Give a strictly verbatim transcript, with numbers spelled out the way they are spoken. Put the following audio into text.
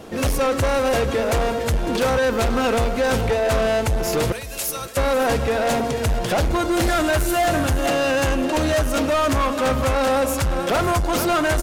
جاره و مرا گفت کن صبرید ساتوکن خلق دنیا لسر من بوی زندان و قفص غم و قصان